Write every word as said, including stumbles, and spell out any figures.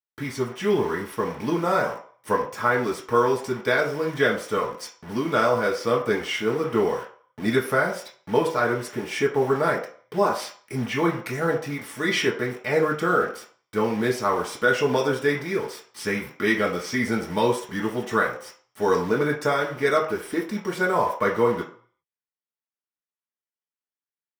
piece of jewelry from Blue Nile. From timeless pearls to dazzling gemstones, Blue Nile has something she'll adore. Need it fast? Most items can ship overnight. Plus, enjoy guaranteed free shipping and returns. Don't miss our special Mother's Day deals. Save big on the season's most beautiful trends. For a limited time, get up to fifty percent off by going to